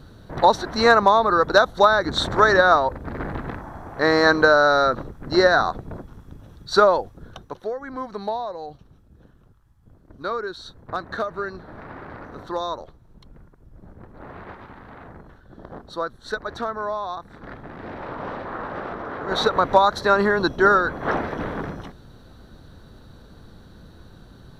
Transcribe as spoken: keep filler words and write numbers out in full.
I'll stick the anemometer up, but that flag is straight out. And uh, yeah. So before we move the model, notice I'm covering the throttle. So I've set my timer off. I'm going to set my box down here in the dirt.